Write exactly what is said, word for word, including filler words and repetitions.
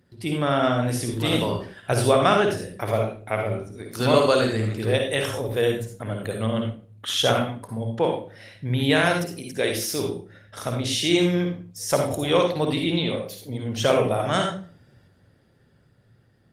הנשיאותיים. אז הוא אמר את זה, אבל זה לא בא לידי. תראה איך עובד המנגנון שם כמו פה. מיד התגייסו חמישים סמכויות מודיעיניות מממשל אובמה,